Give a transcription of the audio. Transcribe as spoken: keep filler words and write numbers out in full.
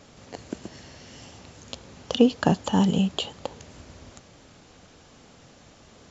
три кота лечат